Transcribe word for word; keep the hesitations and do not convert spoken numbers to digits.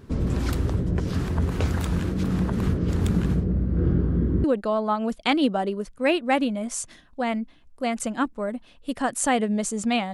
He would go along with anybody with great readiness when, glancing upward, he caught sight of Missus Mann.